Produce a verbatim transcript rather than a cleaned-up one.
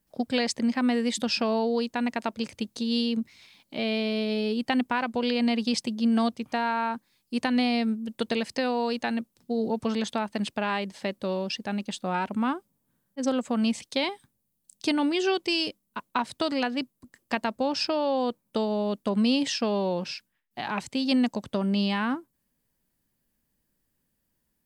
κούκλες, την είχαμε δει στο σοου, ήταν καταπληκτική, ε, ήταν πάρα πολύ ενεργή στην κοινότητα. Ήτανε, το τελευταίο ήταν που, όπως λες, το Athens Pride φέτος, ήταν και στο Άρμα. Δολοφονήθηκε και νομίζω ότι αυτό, δηλαδή κατά πόσο το, το μίσος, αυτή η γυναικοκτονία